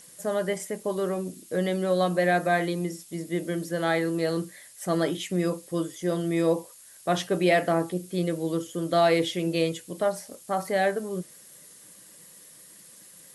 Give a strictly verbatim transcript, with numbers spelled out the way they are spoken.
Sana destek olurum. Önemli olan beraberliğimiz. Biz birbirimizden ayrılmayalım. Sana iş mi yok, pozisyon mu yok? Başka bir yerde hak ettiğini bulursun. Daha yaşın genç. Bu tarz tavsiyelerde bulun.